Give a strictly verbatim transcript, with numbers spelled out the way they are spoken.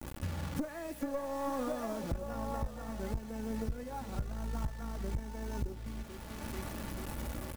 Praise the Lord. Hallelujah.